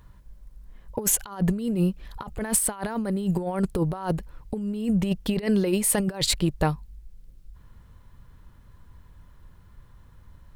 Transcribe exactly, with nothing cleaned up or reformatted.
ਉਸ ਆਦਮੀ ਨੇ ਆਪਣਾ ਸਾਰਾ ਮਨੀ ਗੁਆਉਣ ਤੋਂ ਬਾਅਦ ਉਮੀਦ ਦੀ ਕਿਰਨ ਲਈ ਸੰਘਰਸ਼ ਕੀਤਾ।